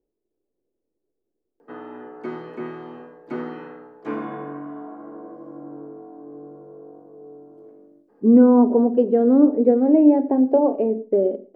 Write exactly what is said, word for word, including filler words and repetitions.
No, como que yo no, yo no leía tanto este,